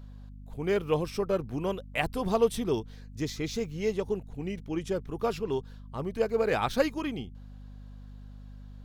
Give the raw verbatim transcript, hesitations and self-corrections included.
খুনের রহস্যটার বুনন এত ভালো ছিল যে শেষে গিয়ে যখন খুনির পরিচয় প্রকাশ হল, আমি তো একেবারে আশাই করিনি!